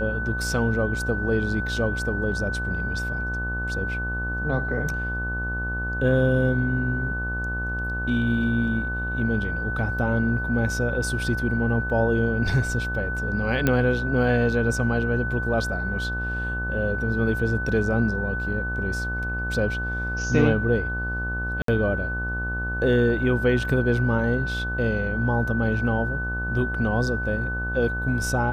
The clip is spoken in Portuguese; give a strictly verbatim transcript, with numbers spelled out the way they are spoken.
uh, do que são jogos de tabuleiros e que jogos de tabuleiros há disponíveis, de facto, percebes? Ok. Um, e imagina, o Catan começa a substituir o Monopólio nesse aspecto. Não é, não, era, não é a geração mais velha, porque lá está, nós uh, temos uma diferença de três anos, ou lá o que é, por isso, percebes? Sim. Não é por aí. Agora, uh, eu vejo cada vez mais é malta mais nova do que nós até a começar